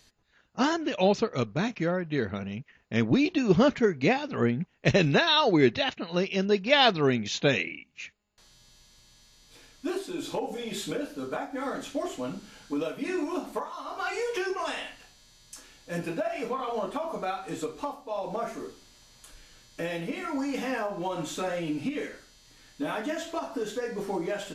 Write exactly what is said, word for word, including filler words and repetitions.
I'm the author of Backyard Deer Hunting, and we do hunter-gathering, and now we're definitely in the gathering stage. This is Hovey Smith, the Backyard Sportsman, with a view from YouTube land. And today what I want to talk about is a puffball mushroom. And here we have one saying here. Now I just bought this day before yesterday.